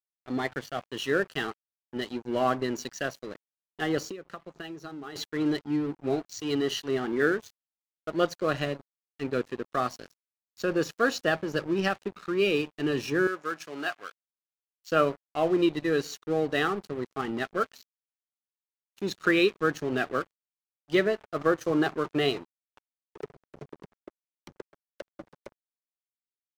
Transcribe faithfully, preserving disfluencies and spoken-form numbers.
a Microsoft Azure account and that you've logged in successfully. Now you'll see a couple things on my screen that you won't see initially on yours, but let's go ahead and go through the process. So this first step is that we have to create an Azure virtual network. So all we need to do is scroll down until we find networks, choose create virtual network, give it a virtual network name.